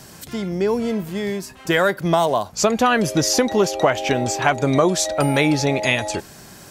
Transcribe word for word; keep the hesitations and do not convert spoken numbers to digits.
fifty million views, Derek Muller. Sometimes the simplest questions have the most amazing answers.